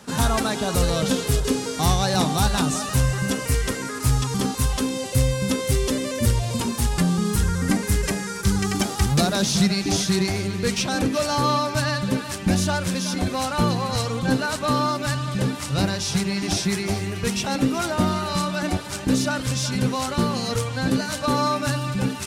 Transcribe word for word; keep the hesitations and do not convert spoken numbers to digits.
خرامک داداش آقایان و نصر برا شیرین شیرین بکر گلامن به شرق شیوارا رون لبامن برا شیرین شیرین بکر گلامن به شرق شیوارا رون لبامن